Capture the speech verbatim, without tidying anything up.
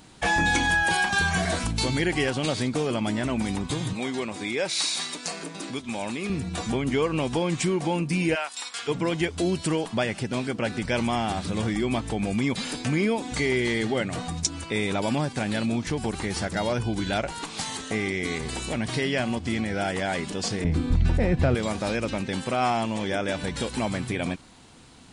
Pues mire que ya son las cinco de la mañana, un minuto. Muy buenos días. Good morning. Buongiorno, bonjour, bon día. Dobroje, utro. Vaya, es que tengo que practicar más los idiomas como mío. Mío que, bueno, eh, la vamos a extrañar mucho porque se acaba de jubilar. Eh, bueno, es que ella no tiene edad ya, entonces esta levantadera tan temprano ya le afectó. No, mentira, mentira.